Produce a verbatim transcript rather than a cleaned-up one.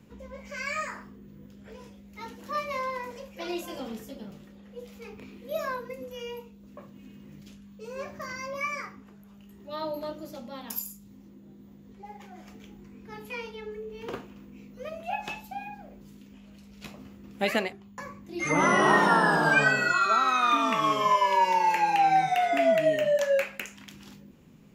पहले इससे करो, इससे करो। वाह उमर को सब बारा। ऐसा नहीं।